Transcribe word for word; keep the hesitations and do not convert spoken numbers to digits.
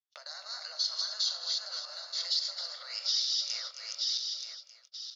Parava la setmana següent a la gran festa dels Reis.